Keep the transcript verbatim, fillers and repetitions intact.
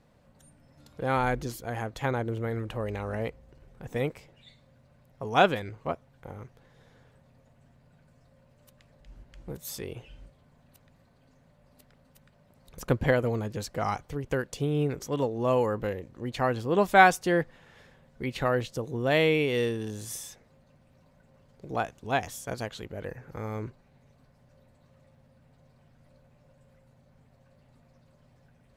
Now I just I have ten items in my inventory now, right? I think. eleven. What? Um, let's see. Let's compare the one I just got. three thirteen. It's a little lower, but it recharges a little faster. Recharge delay is le less. That's actually better. Um,